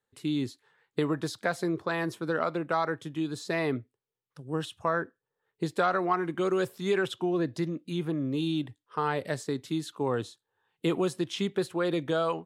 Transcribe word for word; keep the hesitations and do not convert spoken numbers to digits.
Tease. They were discussing plans for their other daughter to do the same. The worst part? His daughter wanted to go to a theater school that didn't even need high S A T scores. It was the cheapest way to go,